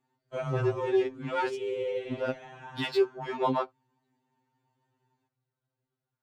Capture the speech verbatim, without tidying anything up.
Ben de böyle üniversitede gece uyumamak